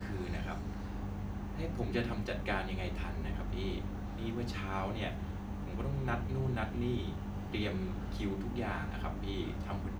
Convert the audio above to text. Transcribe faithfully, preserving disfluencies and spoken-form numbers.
คือนะครับให้ผมจะทำจัดการยังไงทันนะครับพี่นี่เมื่อเช้าเนี่ยผมก็ต้องนัดนู่นนัดนี่เตรียมคิวทุกอย่างนะครับพี่ทำ